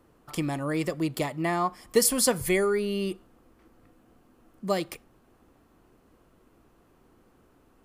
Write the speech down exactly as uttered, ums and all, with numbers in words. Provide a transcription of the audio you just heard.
documentary that we'd get now. This was a very, like,